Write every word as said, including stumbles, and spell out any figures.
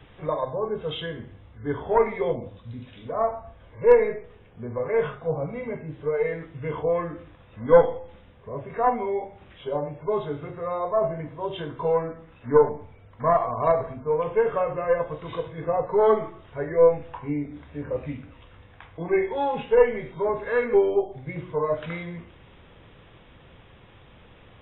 לעבוד את השם בכל יום בתפילה, ולברך כהנים את ישראל בכל יום. כבר סיכמנו שהמצוות של ספר האהבה זה מצוות של כל יום. מה אהב כי תורתך, זה היה פסוק הפתיחה, כל היום היא שיחתי. וראו שתי מצוות אלו בפרקים.